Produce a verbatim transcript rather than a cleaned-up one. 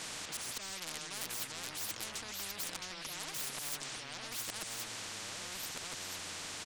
started. Let's first introduce our guest.